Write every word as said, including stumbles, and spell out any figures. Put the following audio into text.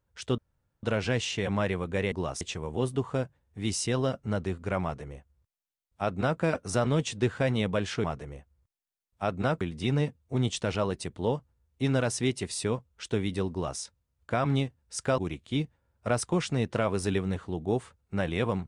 что дрожащее марево горячего воздуха висело над их громадами. Однако за ночь дыхание большой громадами. Однако льдины уничтожало тепло, и на рассвете все, что видел глаз: камни, скалы у реки, роскошные травы заливных лугов на левом